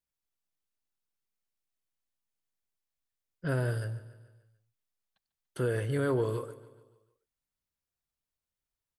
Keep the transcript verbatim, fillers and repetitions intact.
嗯，对，因为我